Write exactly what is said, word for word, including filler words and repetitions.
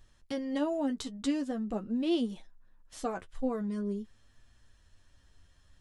and no one to do them but me, thought poor Milly.